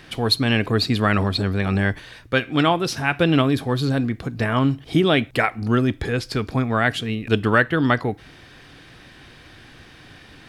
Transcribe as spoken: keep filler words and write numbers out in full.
horsemen, and of course he's riding a horse and everything on there. But when all this happened and all these horses had to be put down, he like got really pissed to a point where actually the director, Michael